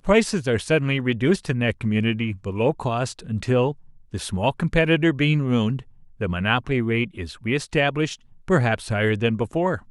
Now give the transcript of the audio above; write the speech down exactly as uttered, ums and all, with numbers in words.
Prices are suddenly reduced in that community below cost until, the small competitor being ruined, the monopoly rate is reestablished, perhaps higher than before.